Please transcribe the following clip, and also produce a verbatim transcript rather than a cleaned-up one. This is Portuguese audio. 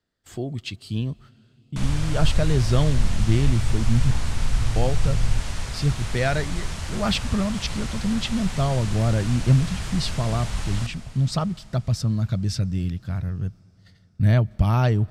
Fogo, Tiquinho. E acho que a lesão dele foi muito volta, se recupera. E eu acho que o problema do Tiquinho é totalmente mental agora. E é muito difícil falar, porque a gente não sabe o que está passando na cabeça dele, cara. Né? O pai, o